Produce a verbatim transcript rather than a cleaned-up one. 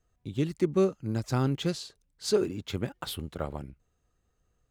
ییٚلہ تہ بہٕ نژان چھس سٲری چھ مےٚ اسُن تراوان۔